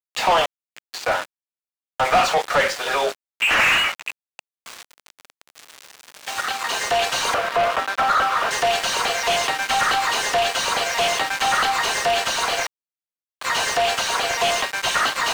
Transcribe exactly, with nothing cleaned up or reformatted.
tiny sound. And that's what creates the little